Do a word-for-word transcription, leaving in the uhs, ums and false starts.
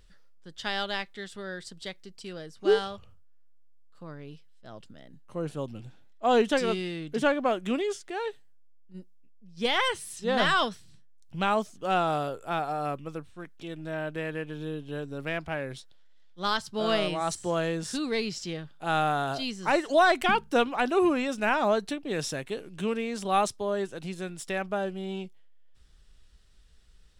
the child actors were subjected to as well. Corey Feldman. Corey Feldman. Oh, you're talking Dude. about you're talking about Goonies guy? N- yes, yeah. Mouth. Mouth. Uh, uh, uh mother freaking uh, da, da, da, da, da, the vampires. Lost Boys. Uh, Lost Boys. Who raised you? Uh, Jesus. I well, I got them. I know who he is now. It took me a second. Goonies, Lost Boys, and he's in Stand By Me.